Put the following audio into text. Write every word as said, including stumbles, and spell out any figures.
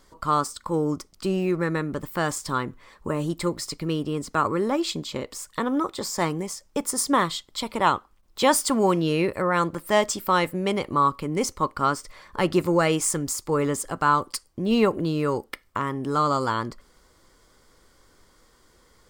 podcast called Do You Remember the First Time, where he talks to comedians about relationships. And I'm not just saying this, it's a smash. Check it out. Just to warn you, around the thirty-five minute mark in this podcast, I give away some spoilers about New York, New York and La La Land.